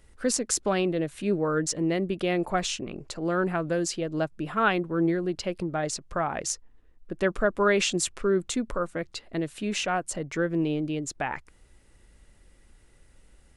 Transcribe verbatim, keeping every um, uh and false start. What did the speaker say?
Chris explained in a few words and then began questioning to learn how those he had left behind were nearly taken by surprise. But their preparations proved too perfect, and a few shots had driven the Indians back.